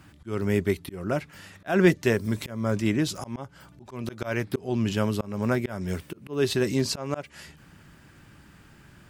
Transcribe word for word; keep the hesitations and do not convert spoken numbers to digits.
görmeyi bekliyorlar. Elbette mükemmel değiliz ama bu konuda gayretli olmayacağımız anlamına gelmiyor. Dolayısıyla insanlar